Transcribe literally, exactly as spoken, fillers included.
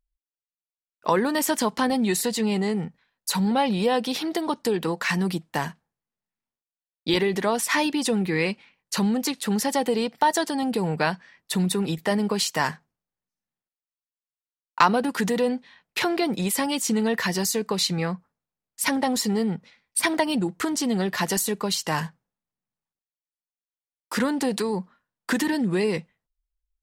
언론에서 접하는 뉴스 중에는 정말 이해하기 힘든 것들도 간혹 있다. 예를 들어 사이비 종교에 전문직 종사자들이 빠져드는 경우가 종종 있다는 것이다. 아마도 그들은 평균 이상의 지능을 가졌을 것이며 상당수는 상당히 높은 지능을 가졌을 것이다. 그런데도 그들은 왜